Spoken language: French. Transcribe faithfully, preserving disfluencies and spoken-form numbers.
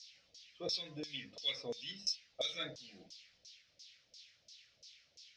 soixante-deux mille trois cent dix Azincourt